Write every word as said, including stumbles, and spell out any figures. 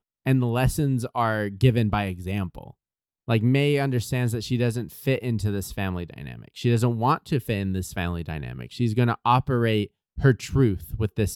and the lessons are given by example. Like May understands that she doesn't fit into this family dynamic. She doesn't want to fit in this family dynamic. She's going to operate her truth with this